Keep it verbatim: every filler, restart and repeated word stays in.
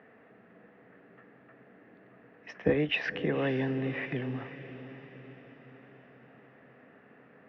исторические военные фильмы